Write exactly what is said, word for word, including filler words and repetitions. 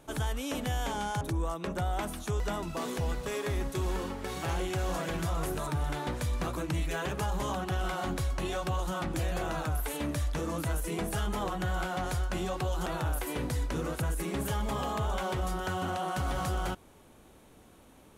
زنینه تو هم دست شدم با خاطر تو. ایار نازدانم نکن دیگر بهانه، بیا با هم برقصیم دو روز از این زمانه، بیا با هم رقصیم دو روز از این زمانه.